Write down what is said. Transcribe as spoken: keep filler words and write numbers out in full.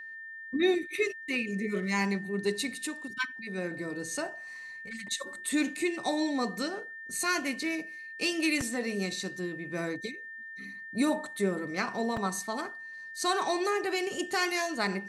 Mümkün değil diyorum yani burada. Çünkü çok uzak bir bölge orası. Ee, çok Türk'ün olmadığı, sadece İngilizlerin yaşadığı bir bölge. Yok diyorum ya, olamaz falan. Sonra onlar da beni İtalyan zannetti.